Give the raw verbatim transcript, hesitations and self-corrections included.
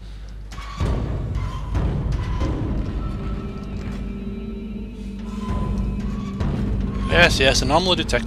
Yes, yes, anomaly detected.